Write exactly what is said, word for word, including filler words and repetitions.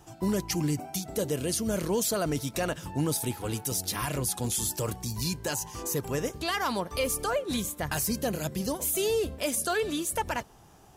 una chuletita de res, una rosa a la mexicana, unos frijolitos charros con sus tortillitas. ¿Se puede? Claro, amor, estoy lista. ¿Así tan rápido? Sí, estoy lista para